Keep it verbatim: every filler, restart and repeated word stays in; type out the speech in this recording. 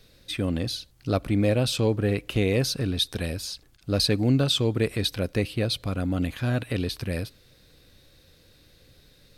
La primera sobre qué es el estrés, la segunda sobre estrategias para manejar el estrés,